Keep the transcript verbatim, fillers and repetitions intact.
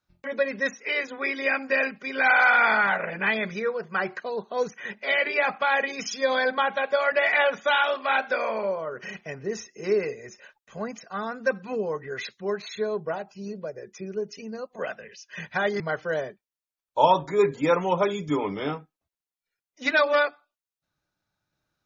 Everybody, this is William del Pilar, and I am here with my co-host, Eddie Aparicio, El Matador de El Salvador. And this is Points on the Board, your sports show brought to you by the two Latino brothers. How are you, my friend? All good, Guillermo. How you doing, man? You know what?